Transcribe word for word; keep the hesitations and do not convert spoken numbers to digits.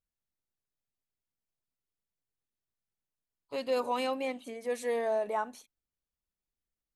对对，黄油面皮就是凉皮。